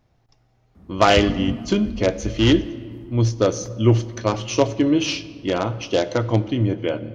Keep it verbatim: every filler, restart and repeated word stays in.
Weil die Zündkerze fehlt, muss das Luft-Kraftstoff-Gemisch ja stärker komprimiert werden.